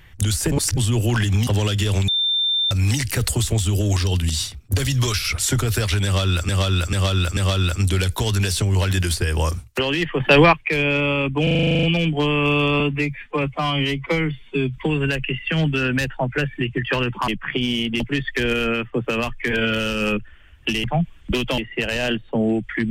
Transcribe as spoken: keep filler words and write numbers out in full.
de sept cents euros l'ennemi avant la guerre en à mille quatre cents euros aujourd'hui. David Bosch, secrétaire général, général, général, général de la coordination rurale des Deux-Sèvres. Aujourd'hui, il faut savoir que bon nombre d'exploitants agricoles se posent la question de mettre en place les cultures de tram. Les prix des plus que, faut savoir que les temps, d'autant que les céréales sont au plus